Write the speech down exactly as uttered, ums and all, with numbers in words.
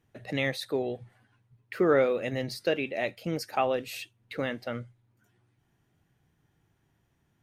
at Pinner School, Truro and then studied at King's College, Taunton.